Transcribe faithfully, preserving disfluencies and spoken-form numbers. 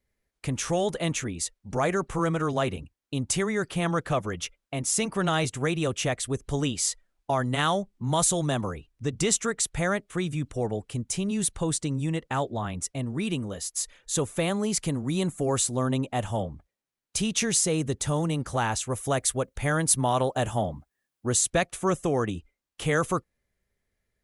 Controlled entries, brighter perimeter lighting, interior camera coverage, and synchronized radio checks with police are now muscle memory. The district's parent preview portal continues posting unit outlines and reading lists so families can reinforce learning at home. Teachers say the tone in class reflects what parents model at home: respect for authority, care for